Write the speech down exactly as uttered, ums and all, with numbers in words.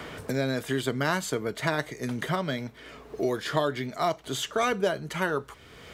And then if there's a massive attack incoming or charging up, describe that entire